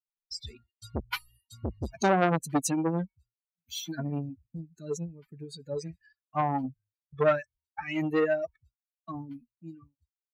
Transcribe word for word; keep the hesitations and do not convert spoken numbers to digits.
Straight. I thought I wanted it to be Timbaland. I mean, who doesn't? What producer doesn't? Um, but I ended up, um, you know,